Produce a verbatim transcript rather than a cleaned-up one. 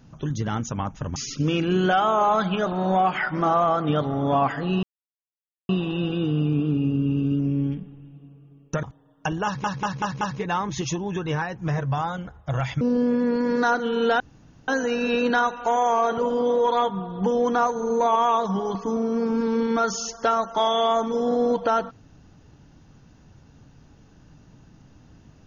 जिनान समात फरमा। बिस्मिल्लाहिर्रहमानिर्रहीम। अल्लाह अल्लाह के नाम से शुरू जो निहायत मेहरबान रहम। अल्लज़ीना क़ालू रब्बुना अल्लाहु सुम्मा इस्तक़ामू